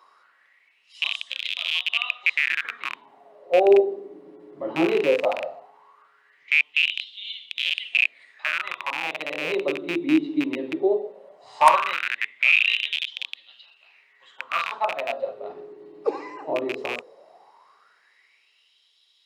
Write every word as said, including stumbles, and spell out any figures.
संस्कृति पर हमला उस विकृति को बढ़ाने जैसा है जो बीज की नियति को फलने फूलने के लिए नहीं बल्कि बीज की नियति को सड़ने के लिए गलने के लिए छोड़ देना चाहता है, उसको नष्ट कर देना चाहता है। और ये